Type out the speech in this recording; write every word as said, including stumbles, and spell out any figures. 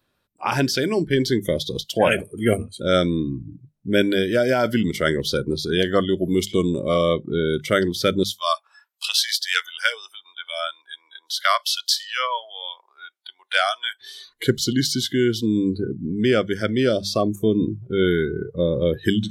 Ah, han sagde nogle pæne ting først også, tror ja, jeg. Det gør han også. Um, men øh, jeg, jeg er vild med Triangle of Sadness. Jeg kan godt lide Ruben Østlund, og øh, Triangle of Sadness var præcis det, jeg ville have ud af filmen. Det var en, en, en skarp satire over øh, det moderne, kapitalistiske, sådan, mere vil have mere samfund, øh, og, og heldigt